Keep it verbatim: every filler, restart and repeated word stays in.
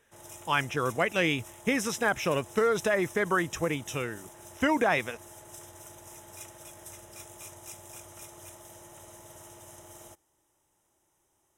I'm Gerard Whateley. Here's a snapshot of Thursday, February twenty-second. Phil Davis.